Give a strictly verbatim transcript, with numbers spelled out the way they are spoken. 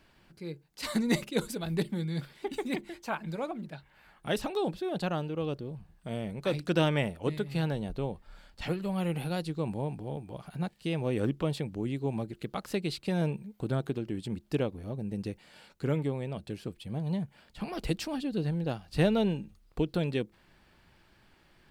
이렇게 잔인하게 깨워서 만들면은 이제 잘 안 돌아갑니다. 아니 상관없어요. 잘 안 돌아가도. 예, 그러니까 그 다음에 어떻게 네. 하느냐도 자율동아리를 해가지고 뭐 뭐 뭐 한 학기에 뭐 열 번씩 모이고 막 이렇게 빡세게 시키는 고등학교들도 요즘 있더라고요. 근데 이제 그런 경우에는 어쩔 수 없지만 그냥 정말 대충 하셔도 됩니다. 저는 보통 이제